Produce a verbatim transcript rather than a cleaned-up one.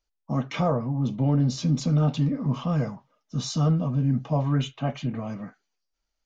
Arcaro was born in Cincinnati, Ohio, the son of an impoverished taxi driver.